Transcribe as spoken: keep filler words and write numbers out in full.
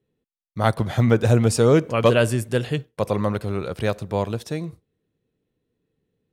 معكم محمد أهل مسعود وعبد العزيز دلحي بطل المملكة في رياضة الباور ليفتينج.